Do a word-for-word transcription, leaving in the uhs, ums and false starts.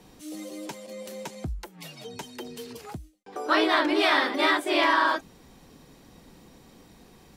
허이나 미리안 안녕하세요.